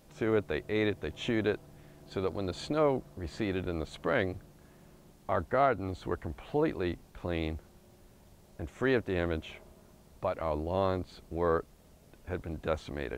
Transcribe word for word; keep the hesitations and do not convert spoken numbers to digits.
to it, they ate it, they chewed it, so that when the snow receded in the spring, our gardens were completely clean and free of damage, but our lawns were, had been decimated.